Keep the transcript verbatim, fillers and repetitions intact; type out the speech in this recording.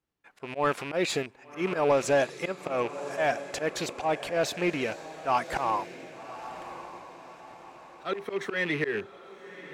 For more information, email us at info at texas podcast media dot com. Howdy folks, Randy here.